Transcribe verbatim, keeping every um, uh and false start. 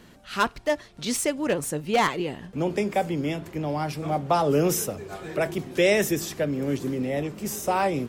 rápida de segurança viária. Não tem cabimento que não haja uma balança para que pese esses caminhões de minério que saem